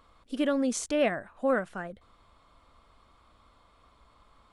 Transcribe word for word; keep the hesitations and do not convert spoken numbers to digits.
He could only stare, horrified.